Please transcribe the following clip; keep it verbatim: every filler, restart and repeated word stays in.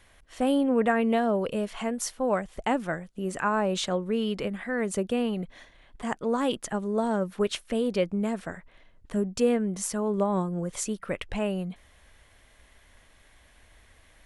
Fain would I know if henceforth ever these eyes shall read in hers again that light of love which faded never, though dimmed so long with secret pain.